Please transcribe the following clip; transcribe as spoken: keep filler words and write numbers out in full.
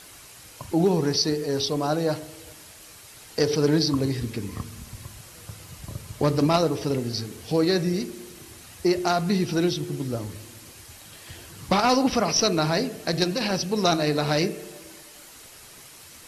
ugu horeysay ee Soomaaliya ee federalism laga hirgeliyay waa the mother of federalism hooyadii ee aabihii federalism ku Puntland waxa aad ugu faraxsanahay ajandahaas Puntland ay lahayd